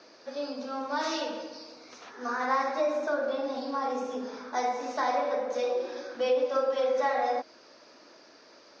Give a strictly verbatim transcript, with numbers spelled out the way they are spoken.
जो हमारी महाराज जी सोडे नहीं मारी सी, ऐसी सारे बच्चे बेड़ी तो पेड़ चढ़